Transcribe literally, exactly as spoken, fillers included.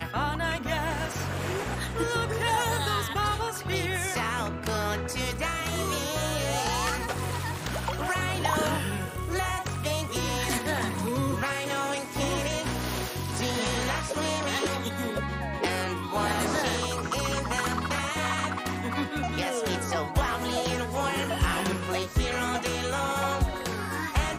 fun, I guess. Look at those bubbles here. It's so good to dive in. Rhino, let's begin. Rhino and Kitty, do you love swimming and washing in the bath? Yes, it's so bubbly and warm. I would play here all day long. And